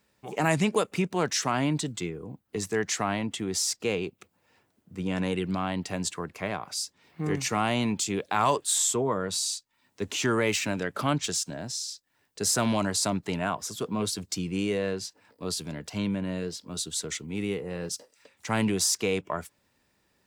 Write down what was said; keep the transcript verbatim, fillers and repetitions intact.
And I think what people are trying to do is they're trying to escape. The unaided mind tends toward chaos. Hmm. They're trying to outsource the curation of their consciousness to someone or something else. That's what most of T V is, most of entertainment is, most of social media is, trying to escape our